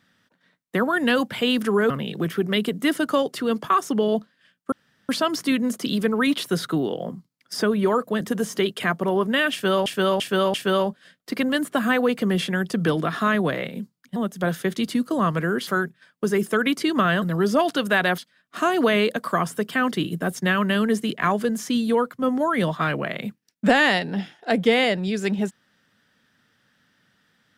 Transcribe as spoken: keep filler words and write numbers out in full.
There were no paved roads, which would make it difficult to impossible for, for some students to even reach the school. So York went to the state capital of Nashville, Nashville, Nashville, to convince the highway commissioner to build a highway. Well, it's about fifty-two kilometers. For was a thirty-two mile, and the result of that F highway across the county. That's now known as the Alvin C. York Memorial Highway. Then, again, using his